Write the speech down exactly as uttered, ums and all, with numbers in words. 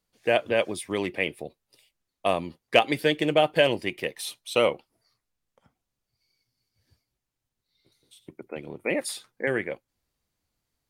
that that was really painful. Um, got me thinking about penalty kicks. So, stupid thing will advance. There we go.